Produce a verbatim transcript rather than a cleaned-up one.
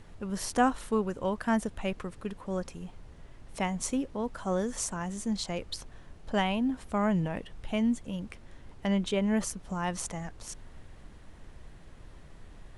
It was stuffed full with all kinds of paper of good quality. Fancy, all colours, sizes and shapes, plain, foreign note, pens, ink, and a generous supply of stamps.